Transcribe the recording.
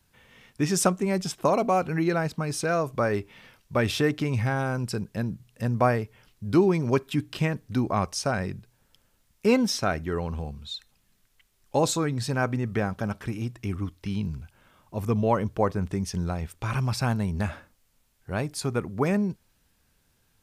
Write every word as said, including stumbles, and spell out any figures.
This is something I just thought about and realized myself by by shaking hands and, and, and by doing what you can't do outside, inside your own homes. Also, yung sinabi ni Bianca na create a routine of the more important things in life para masanay na. Right? So that when